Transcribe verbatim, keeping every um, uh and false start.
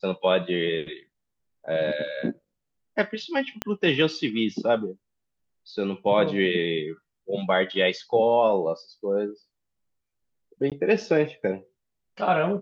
você não pode... É, é principalmente proteger os civis, sabe? Você não pode bombardear a escola, essas coisas. Bem interessante, cara. Caramba.